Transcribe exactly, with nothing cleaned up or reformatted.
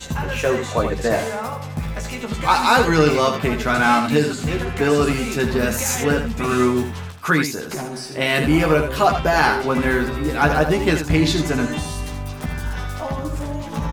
the show quite a bit. I, I really love Kaytron Allen. His, his ability to just slip through creases and be able to cut back when there's. I, I think his patience and